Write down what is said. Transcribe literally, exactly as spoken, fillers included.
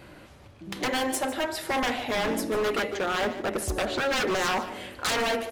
And then sometimes for my hands when they get dry, like especially right now, I like